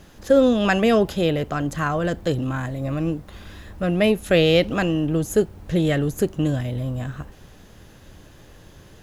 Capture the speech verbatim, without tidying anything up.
ซึ่งมันไม่โอเคเลยตอนเช้าเวลาตื่นมาอะไรเงี้ยมันมันไม่เฟรชมันรู้สึกเพลียรู้สึกเหนื่อยอะไรเงี้ยค่ะ